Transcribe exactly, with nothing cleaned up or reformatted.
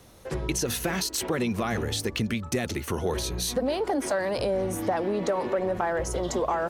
It's a fast-spreading virus that can be deadly for horses. The main concern is that we don't bring the virus into our